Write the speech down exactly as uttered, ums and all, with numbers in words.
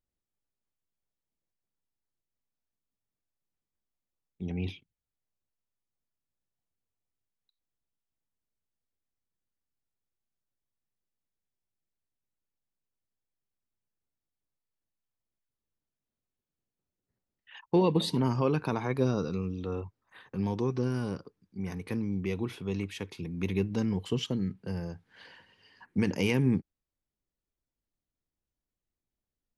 جميل. هو بص، انا هقول لك على حاجه. ال- الموضوع ده يعني كان بيجول في بالي بشكل كبير جدا، وخصوصا آه، من ايام